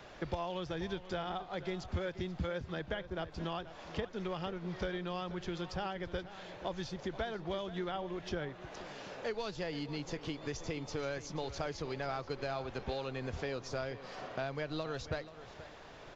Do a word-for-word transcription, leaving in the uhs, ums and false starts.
The bowlers, they did it uh, against Perth in Perth, and they backed it up tonight, kept them to one hundred thirty-nine, which was a target that obviously if you batted well you were able to achieve. It was, yeah. You need to keep this team to a small total. We know how good they are with the ball and in the field, so um, we had a lot of respect